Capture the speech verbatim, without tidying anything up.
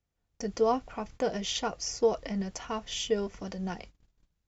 the dwarf crafted a sharp sword and a tough shield for the knight